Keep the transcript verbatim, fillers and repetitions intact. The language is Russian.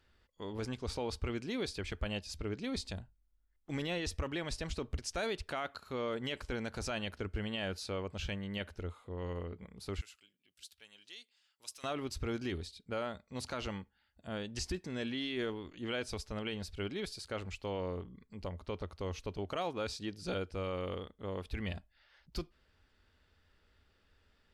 возникло слово «справедливость», вообще понятие справедливости, у меня есть проблема с тем, чтобы представить, как некоторые наказания, которые применяются в отношении некоторых совершивших преступления людей, восстанавливают справедливость. Да? Ну, скажем, действительно ли является восстановлением справедливости, скажем, что ну, там кто-то, кто что-то украл, да, сидит за это в тюрьме. Тут